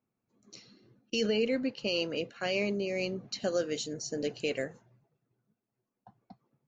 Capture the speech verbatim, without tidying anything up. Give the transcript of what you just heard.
He later became a pioneering television syndicator.